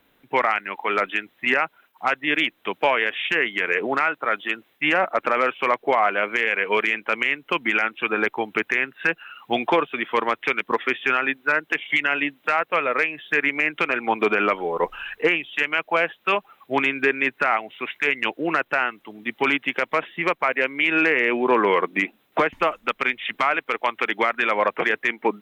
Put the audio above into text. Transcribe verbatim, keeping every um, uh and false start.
temporaneo con l'agenzia ha diritto poi a scegliere un'altra agenzia attraverso la quale avere orientamento, bilancio delle competenze, un corso di formazione professionalizzante finalizzato al reinserimento nel mondo del lavoro e insieme a questo un'indennità, un sostegno una tantum di politica passiva pari a mille euro lordi. Questo da principale per quanto riguarda i lavoratori a tempo